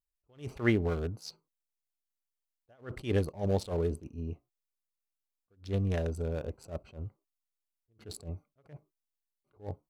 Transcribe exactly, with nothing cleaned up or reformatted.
twenty-three words. That repeat is almost always the E. Virginia is an exception. Interesting. Okay, cool.